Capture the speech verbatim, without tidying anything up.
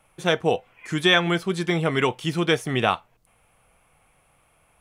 살포, 규제약물 소지 등 혐의로 기소됐습니다.